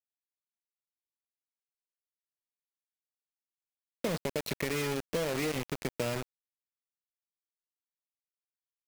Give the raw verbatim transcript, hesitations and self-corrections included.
Querido, todo bien, ¿qué tal?